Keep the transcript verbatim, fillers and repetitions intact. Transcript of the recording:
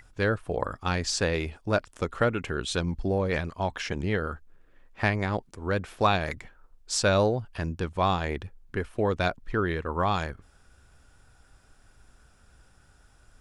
Therefore, I say, let the creditors employ an auctioneer, hang out the red flag, sell and divide before that period arrive.